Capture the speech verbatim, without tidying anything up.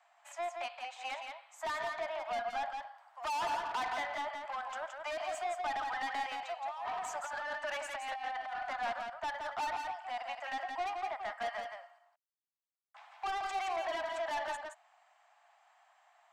Technician, sanitary worker, ward attendant போன்றோர் வேலை செய்யப்பட உள்ளனர் என்று மாநில சுகாதாரத்துறை செயலர் டாக்டர் அருண் தனது அறிக்கையில் தெரிவித்துள்ளது குறிப்பிடத்தக்கது. புதுச்சேரி முதலமைச்சர்